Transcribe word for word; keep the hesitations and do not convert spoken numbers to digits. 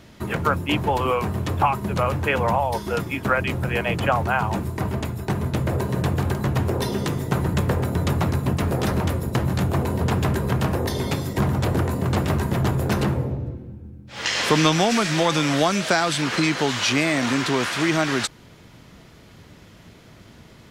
different people who have talked about Taylor Hall says he's ready for the N H L now. From the moment more than one thousand people jammed into a three hundred